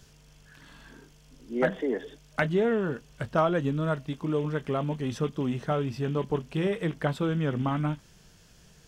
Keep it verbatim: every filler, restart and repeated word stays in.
Y así es. Ayer estaba leyendo un artículo, un reclamo que hizo tu hija diciendo, ¿por qué el caso de mi hermana